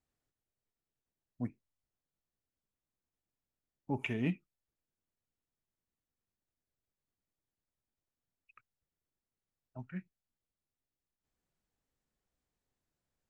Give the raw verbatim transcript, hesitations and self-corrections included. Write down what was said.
Oui. Ok. Ok.